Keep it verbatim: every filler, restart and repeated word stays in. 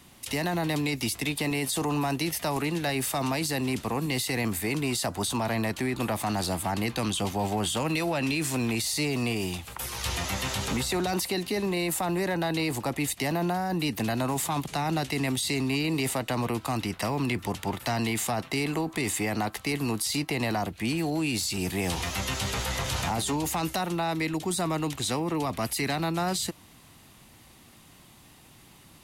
Diana any amin'ny distrikany Tsironomandidy taoriny ilay famaizany Brony S R M V ny sabotsy maraina teo hitondra fanazavana eto amin'izao vaovao zao eo anivon'ny seny. Misy eo lantsy kelikely ny fanoerana ny voka-pifidianana nidina nanao fampitahana teny amin'ny seny ny efatra amin'ireo kandida ao amin'ny boriboritany fahatelo P V anankitelo no tsy teny L R B hoy izy ireo. Azo fantarina meloa kosa manomboka izao ireo abatseranana